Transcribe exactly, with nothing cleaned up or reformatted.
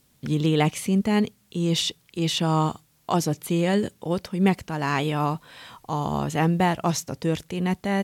lélekszinten, és, és a, az a cél ott, hogy megtalálja az ember azt a történetet,